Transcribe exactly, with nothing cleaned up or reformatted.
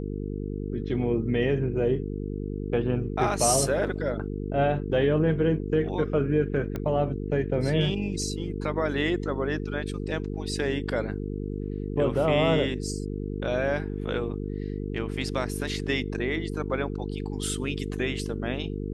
últimos meses aí, que a gente se ah, fala. Sério, cara? É, daí eu lembrei de você, Pô. que você fazia, você, você falava disso aí também, Sim, né? sim, trabalhei, trabalhei durante um tempo com isso aí, cara. Pô, eu da fiz... hora. É, eu, eu fiz bastante day trade, trabalhei um pouquinho com swing trade também.